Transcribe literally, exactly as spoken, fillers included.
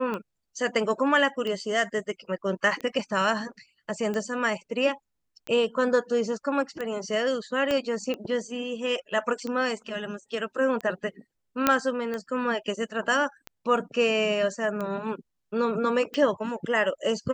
mm, o sea, tengo como la curiosidad desde que me contaste que estabas haciendo esa maestría. Eh, cuando tú dices como experiencia de usuario, yo sí, yo sí dije, la próxima vez que hablemos, quiero preguntarte más o menos como de qué se trataba, porque, o sea, no, no, no me quedó como claro. Es